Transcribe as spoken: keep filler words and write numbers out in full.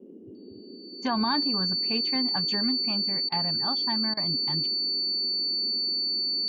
Del Monte was a patron of German painter Adam Elsheimer and Andreas.